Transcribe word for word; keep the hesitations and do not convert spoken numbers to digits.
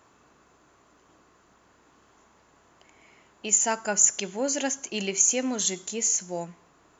исаковский возраст или все мужики сво